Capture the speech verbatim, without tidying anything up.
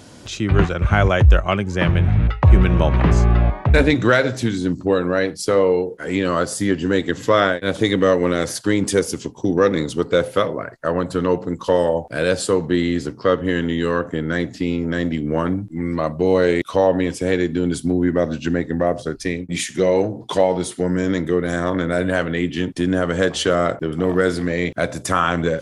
achievers and highlight their unexamined human moments. I think gratitude is important, right? So, you know, I see a Jamaican flag and I think about when I screen tested for Cool Runnings, what that felt like. I went to an open call at S O B's, a club here in New York in nineteen ninety-one. My boy called me and said, hey, they're doing this movie about the Jamaican bobsled team. You should go call this woman and go down. And I didn't have an agent, didn't have a headshot. There was no resume at the time that